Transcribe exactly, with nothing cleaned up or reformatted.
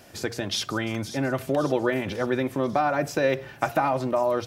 six inch screens in an affordable range, everything from about, I'd say, one thousand dollars